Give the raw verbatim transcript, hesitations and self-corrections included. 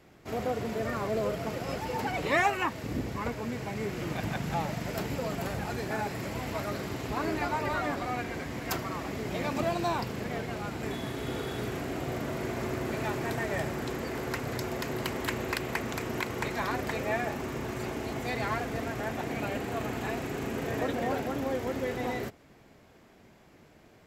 photo எடுக்கும்போது அவ்வளோ வருத்தம் ஏன்னா மழை கொண்டு தண்ணி வாங்க எங்கள் முறையில் தான் எங்கள் அண்ணாங்க எங்கள் ஆரம்பிங்க சரி ஆரம்பிச்சேன்னா நான் எடுத்து வரேன் ஓடி போய் ஓடி போய் ஓடி போய்